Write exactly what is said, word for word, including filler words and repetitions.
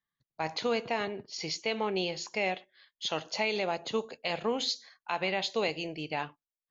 Batzuetan, sistema honi esker, sortzaile batzuk erruz aberastu egin dira.